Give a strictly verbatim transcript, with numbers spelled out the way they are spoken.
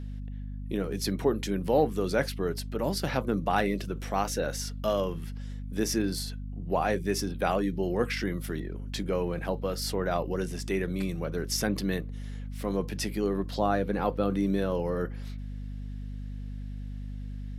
you know, it's important to involve those experts, but also have them buy into the process of this is why this is valuable work stream for you to go and help us sort out what does this data mean, whether it's sentiment from a particular reply of an outbound email or